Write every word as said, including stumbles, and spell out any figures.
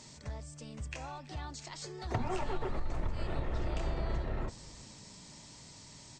Bloodstains, ball gowns, trash in the hotel. We don't care.